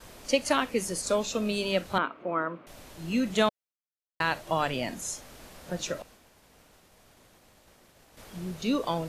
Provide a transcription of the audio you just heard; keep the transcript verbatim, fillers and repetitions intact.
TikTok is a social media platform. You don't own that audience, but you're, you do own